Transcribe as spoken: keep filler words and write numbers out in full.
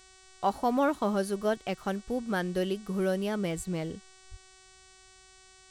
অসমৰ সহযোগত এখন পূব মাণ্ডলিক ঘূৰণীয়া মেজমেল